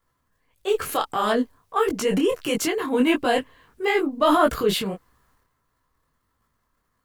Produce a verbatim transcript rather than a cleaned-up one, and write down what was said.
ایک فعال اور جدید کچن ہونے پر میں بہت خوش ہوں۔